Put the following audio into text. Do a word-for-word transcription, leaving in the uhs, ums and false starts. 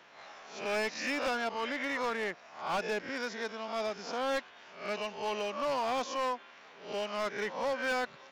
Στο εξήντα μια πολύ γρήγορη αντεπίθεση για την ομάδα της ΑΕΚ με τον Πολωνό άσο, τον Κρυχόβιακ,